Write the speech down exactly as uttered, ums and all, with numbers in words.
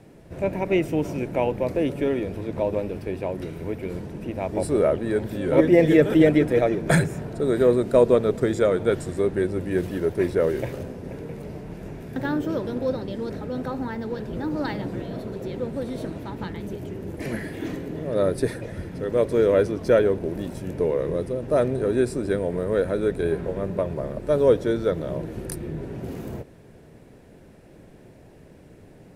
那他被说是高端，被薛瑞元说是高端的推销员，你会觉得替他不是啊 ？B N T 啊 ，B N T 的 B N T 的推销员，这个就是高端的推销员在指责别人是 B N T 的推销员。他刚刚说有跟郭董联络讨论高虹安的问题，那后来两个人有什么结论，或者是什么方法来解决？啊，讲讲到最后还是加油鼓励居多了。反正当然有些事情我们会还是给虹安帮忙啊，但是我也觉得这样的哦。